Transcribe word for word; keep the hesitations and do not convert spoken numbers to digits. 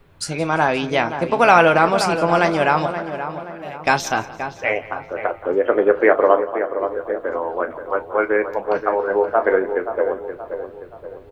O sea, qué maravilla. Qué poco la valoramos y cómo la añoramos. Casa. Exacto, exacto. Y eso que yo fui a probar, yo fui a probar, pero bueno, vuelve con buen sabor de boca, pero dice,